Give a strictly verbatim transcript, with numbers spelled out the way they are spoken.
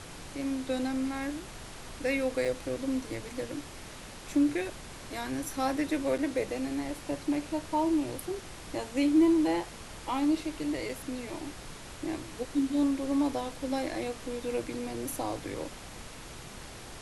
ettiğim dönemlerde yoga yapıyordum diyebilirim. Çünkü yani sadece böyle bedenini esnetmekle kalmıyorsun. Ya zihnin de aynı şekilde esniyor. Yani bulunduğun duruma daha kolay ayak uydurabilmeni sağlıyor.